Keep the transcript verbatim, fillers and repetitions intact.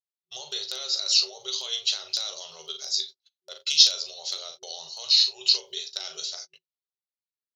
ما بهتر است از شما بخواهیم کمتر آن را بپذیرید و پیش از موافقت با آنها شروط را بهتر بفهمیم.